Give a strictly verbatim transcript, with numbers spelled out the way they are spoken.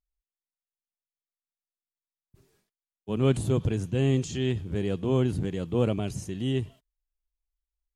Boa noite, senhor presidente, vereadores, vereadora Marceli.